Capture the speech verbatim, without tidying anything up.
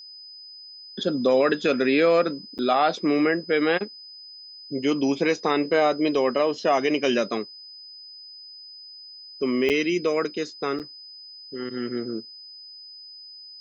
अच्छा, दौड़ चल रही है और लास्ट मोमेंट पे मैं जो दूसरे स्थान पे आदमी दौड़ रहा है उससे आगे निकल जाता हूँ, तो मेरी दौड़ के स्थान। हम्म हम्म हम्म हम्म।